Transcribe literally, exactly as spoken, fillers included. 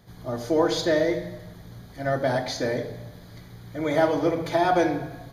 our forestay and our backstay. And we have a little cabin